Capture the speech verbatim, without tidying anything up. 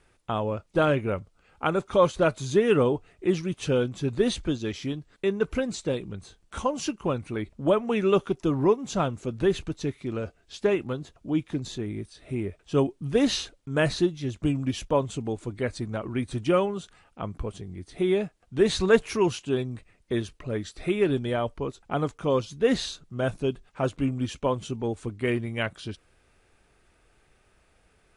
our diagram. And of course that zero is returned to this position in the print statement. Consequently, when we look at the runtime for this particular statement, we can see it here. So this message has been responsible for getting that Rita Jones and putting it here. This literal string is placed here in the output, and of course this method has been responsible for gaining access